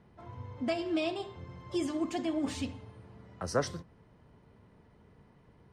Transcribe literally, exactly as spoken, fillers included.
Da i meni izvučete uši. A zašto